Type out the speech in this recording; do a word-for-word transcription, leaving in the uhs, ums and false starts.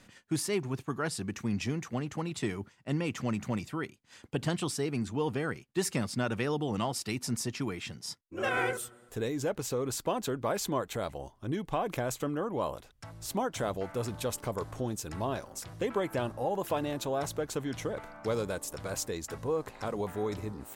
who saved with Progressive between June twenty twenty-two and May twenty twenty-three. Potential savings will vary. Discounts not available in all states and situations. Nerds! Today's episode is sponsored by Smart Travel, a new podcast from NerdWallet. Smart Travel doesn't just cover points and miles. They break down all the financial aspects of your trip, whether that's the best days to book, how to avoid hidden